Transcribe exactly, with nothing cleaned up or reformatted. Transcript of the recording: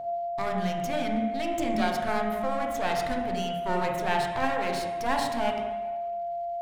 On LinkedIn, linkedin.com forward slash company forward slash Irish dash tech